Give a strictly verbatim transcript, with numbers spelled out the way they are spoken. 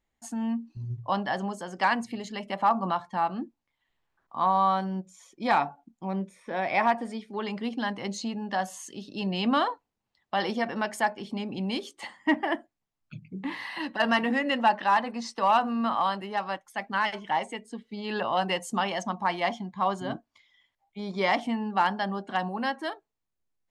und also muss also ganz viele schlechte Erfahrungen gemacht haben. Und ja, und äh, er hatte sich wohl in Griechenland entschieden, dass ich ihn nehme, weil ich habe immer gesagt, ich nehme ihn nicht. Weil meine Hündin war gerade gestorben und ich habe halt gesagt, na, ich reise jetzt zu viel und jetzt mache ich erstmal ein paar Jährchen Pause. Die Jährchen waren dann nur drei Monate.